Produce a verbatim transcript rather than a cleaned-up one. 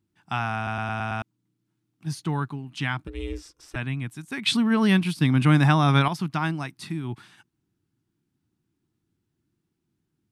uh, historical Japanese setting. It's it's actually really interesting. I'm enjoying the hell out of it. Also, Dying Light two.